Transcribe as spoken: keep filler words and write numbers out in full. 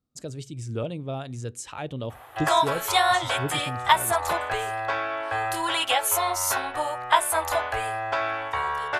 Ein ganz wichtiges Learning war in dieser Zeit und auch bis jetzt.